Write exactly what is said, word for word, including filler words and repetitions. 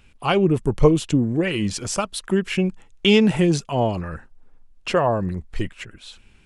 I would have proposed to raise a subscription in his honor. Charming pictures.